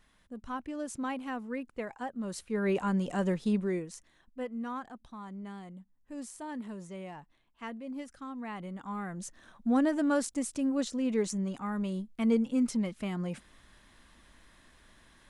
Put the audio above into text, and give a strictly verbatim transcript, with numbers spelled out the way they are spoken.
The populace might have wreaked their utmost fury on the other Hebrews, but not upon Nun, whose son Hosea had been his comrade in arms, one of the most distinguished leaders in the army, and an intimate family.